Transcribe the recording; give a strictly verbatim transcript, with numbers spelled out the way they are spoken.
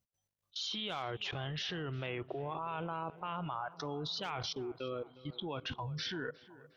希尔泉是美国阿拉巴马州下属的一座城市。